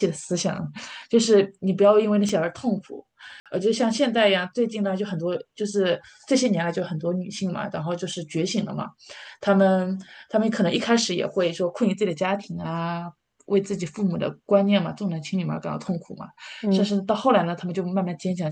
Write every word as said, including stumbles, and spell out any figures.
的思想，就是你不要因为那些而痛苦。呃，就像现在一样，最近呢就很多，就是这些年来就很多女性嘛，然后就是觉醒了嘛，她们她们可能一开始也会说困于自己的家庭啊，为自己父母的观念嘛，重男轻女嘛感到痛苦嘛，但嗯是到后来呢，她们就慢慢坚强